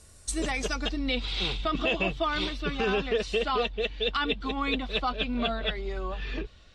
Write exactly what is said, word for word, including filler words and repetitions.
Today, sabi ko to Nick, from Coco Farmers Royales, stop. I'm going to fucking murder you.